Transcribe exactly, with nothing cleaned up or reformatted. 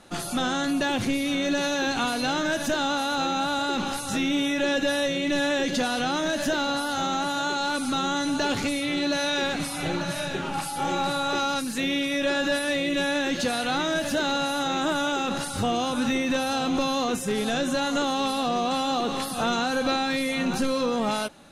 من دخیل علامتم، زیر دین کرامتم. من دخیل زیر دین کرامتم. خواب دیدم با سینه زنات اربعین تو هر